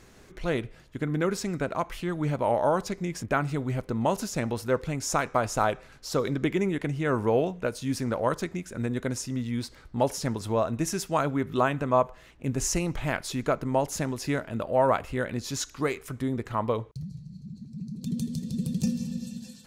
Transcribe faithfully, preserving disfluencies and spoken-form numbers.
played, you're going to be noticing that up here we have our aura techniques, and down here we have the multi-samples. They're playing side by side. So in the beginning, you're going to hear a roll that's using the aura techniques, and then you're going to see me use multi-samples as well. And this is why we've lined them up in the same patch. So you got the multi-samples here and the aura right here, and it's just great for doing the combo.